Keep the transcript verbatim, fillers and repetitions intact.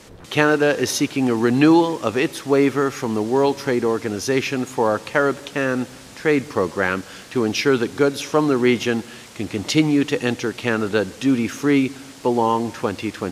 Canada is seeking a renewal of its waiver from the World Trade Organization for our CaribCan trade program to ensure that goods from the region can continue to enter Canada duty-free belong twenty twenty.